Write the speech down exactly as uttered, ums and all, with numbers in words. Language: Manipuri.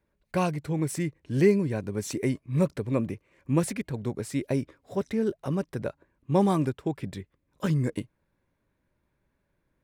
ꯀꯥꯒꯤ ꯊꯣꯡ ꯑꯁꯤ ꯂꯦꯡꯉꯨ ꯌꯥꯗꯕꯁꯤ ꯑꯩ ꯉꯛꯇꯕ ꯉꯝꯗꯦ! ꯃꯁꯤꯒꯤ ꯊꯧꯗꯣꯛ ꯑꯁꯤ ꯑꯩ ꯍꯣꯇꯦꯜ ꯑꯃꯠꯇꯗ ꯃꯃꯥꯡꯗ ꯊꯣꯛꯈꯤꯗ꯭ꯔꯤ꯫ ꯑꯩ ꯉꯛꯏ!